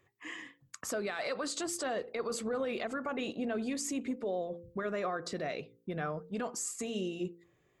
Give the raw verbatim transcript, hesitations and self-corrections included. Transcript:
So yeah, it was just a, it was really everybody, you know, you see people where they are today, you know, you don't see